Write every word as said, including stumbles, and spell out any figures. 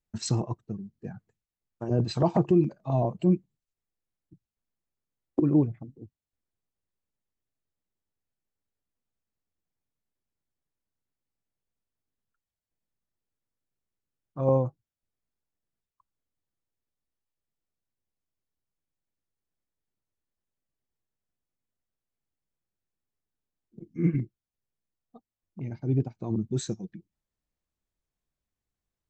نفسها اكتر وبتاع. فبصراحه طول اه طول قول قول يا محمد. اه يا حبيبي تحت امرك. بص يا حبيبي،